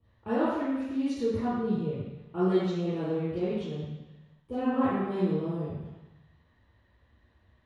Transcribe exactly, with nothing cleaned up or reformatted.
I often refused to accompany him, alleging another engagement, that I might remain alone.